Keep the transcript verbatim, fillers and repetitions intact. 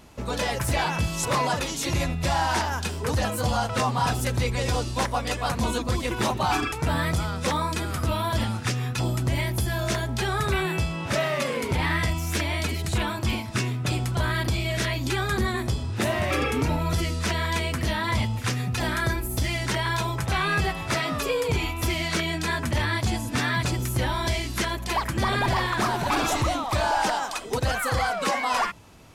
Гулять-я, школа, вечеринка. Гудят целая дома, все двигают попами под музыку хип-хопа. Пати полным ходом, гудят целая дома. Гулять все девчонки и парни района. Музыка играет, танцы до упада. Родители на даче, значит все идет как надо. Вечеринка, гудят целая дома.